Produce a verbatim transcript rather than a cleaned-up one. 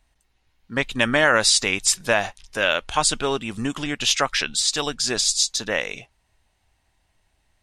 McNamara states that the possibility of nuclear destruction still exists today.